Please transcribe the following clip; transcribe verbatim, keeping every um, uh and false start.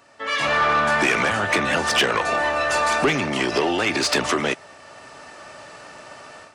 The American Health Journal, bringing you the latest information.